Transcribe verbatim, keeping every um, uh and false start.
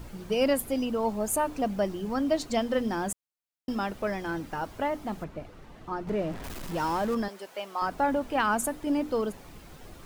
ಇದೇ ರಸ್ತೆಲಿರೋ ಹೊಸ ಕ್ಲಬ್ಬಲ್ಲಿ ಒಂದಷ್ಟು ಜನರನ್ನ ಮಾಡ್ಕೊಳ್ಳೋಣ ಅಂತ ಪ್ರಯತ್ನ ಪಟ್ಟೆ, ಆದರೆ ಯಾರೂ ನನ್ನ ಜೊತೆ ಮಾತಾಡೋಕೆ ಆಸಕ್ತಿನೇ ತೋರಿಸ್